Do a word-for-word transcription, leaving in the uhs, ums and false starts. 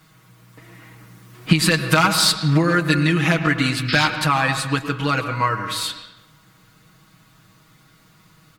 He said, thus were the New Hebrides baptized with the blood of the martyrs.